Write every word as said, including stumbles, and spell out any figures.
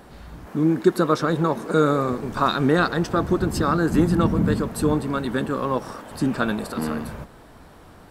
Nun gibt es ja wahrscheinlich noch äh, ein paar mehr Einsparpotenziale. Sehen Sie noch irgendwelche Optionen, die man eventuell auch noch ziehen kann in nächster Zeit?